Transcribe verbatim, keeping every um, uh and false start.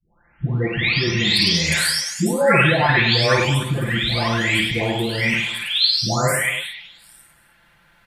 You know exactly know who's going to be playing these programs, right?